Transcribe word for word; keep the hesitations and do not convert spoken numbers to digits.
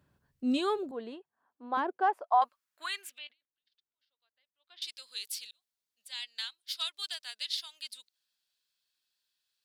নিয়মগুলি Marcus of কুইন্সবেরির পৃষ্ঠপোষকতায় প্রকাশিত হয়েছিল, যার নাম সর্বদা তাদের সঙ্গে যুক্ত।